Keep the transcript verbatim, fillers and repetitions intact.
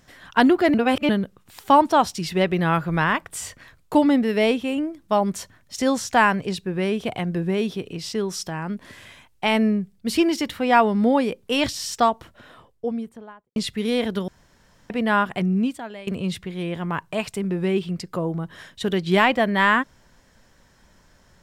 Anouk en wij hebben een fantastisch webinar gemaakt. Kom in beweging, want stilstaan is bewegen en bewegen is stilstaan. En misschien is dit voor jou een mooie eerste stap om je te laten inspireren door het webinar. En niet alleen inspireren, maar echt in beweging te komen. Zodat jij daarna